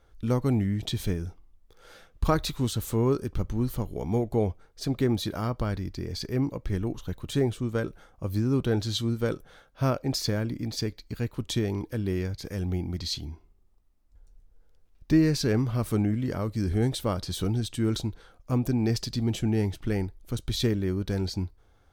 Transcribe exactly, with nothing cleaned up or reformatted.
lokker nye til faget. Praktikus har fået et par bud fra Roar Mågaard, som gennem sit arbejde i D A C M og P L O's rekrutteringsudvalg og videreuddannelsesudvalg har en særlig indsigt i rekrutteringen af læger til almen medicin. D A C M har for nylig afgivet høringssvar til Sundhedsstyrelsen om den næste dimensioneringsplan for speciallægeuddannelsen,